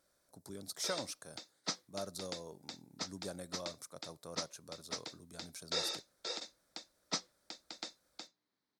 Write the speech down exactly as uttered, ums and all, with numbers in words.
kupując książkę bardzo lubianego na przykład autora, czy bardzo lubiany przez nas